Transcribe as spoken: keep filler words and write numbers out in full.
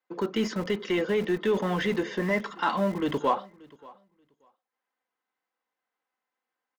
Les côtés sont éclairés de deux rangées de fenêtres à angle droit.